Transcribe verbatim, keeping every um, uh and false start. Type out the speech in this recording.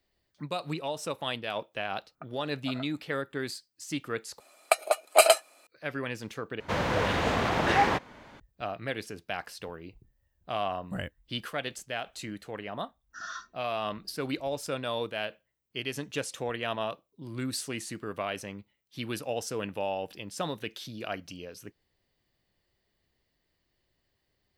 But we also find out that one of the new characters' secrets, everyone is interpreting uh, Merusa's backstory. Um, right. He credits that to Toriyama. Um, so we also know that it isn't just Toriyama loosely supervising. He was also involved in some of the key ideas. The